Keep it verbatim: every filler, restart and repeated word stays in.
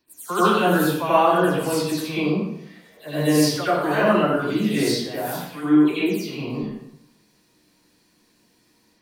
First under his father in twenty sixteen, and then he stuck around under B J's staff through eighteen.